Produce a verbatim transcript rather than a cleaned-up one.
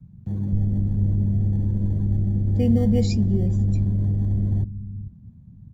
Ты любишь есть.